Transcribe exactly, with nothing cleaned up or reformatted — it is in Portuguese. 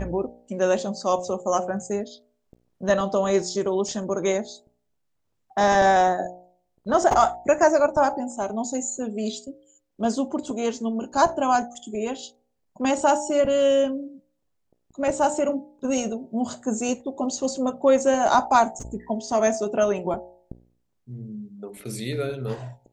Luxemburgo, que ainda deixam só a pessoa falar francês, ainda não estão a exigir o luxemburguês. Uh, não sei, oh, por acaso agora estava a pensar, não sei se viste, mas o português no mercado de trabalho português começa a ser, uh, começa a ser um pedido, um requisito, como se fosse uma coisa à parte, tipo como se soubesse outra língua. Não fazia ideia, não.